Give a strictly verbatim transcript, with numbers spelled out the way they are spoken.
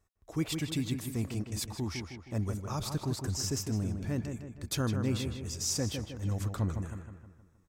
Quick strategic thinking is crucial, and with obstacles consistently impending, determination is essential in overcoming them.